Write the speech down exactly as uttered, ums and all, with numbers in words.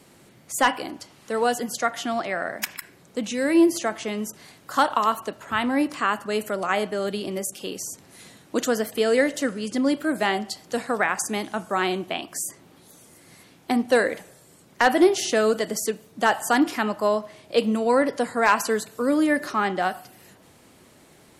Second, there was instructional error. The jury instructions cut off the primary pathway for liability in this case, which was a failure to reasonably prevent the harassment of Brian Banks. And third, evidence showed that, the, that Sun Chemical ignored the harasser's earlier conduct